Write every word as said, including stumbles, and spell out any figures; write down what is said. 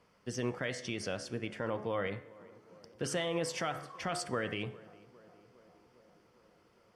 is in Christ Jesus with eternal glory. The saying is trust trustworthy.